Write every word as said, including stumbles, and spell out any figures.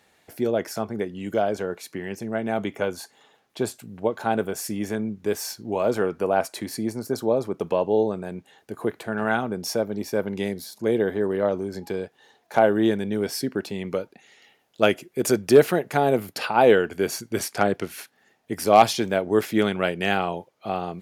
I feel like something that you guys are experiencing right now, because just what kind of a season this was, or the last two seasons this was, with the bubble and then the quick turnaround, and seventy-seven games later, here we are losing to Kyrie and the newest super team. But like, it's a different kind of tired, this this type of exhaustion that we're feeling right now. Um,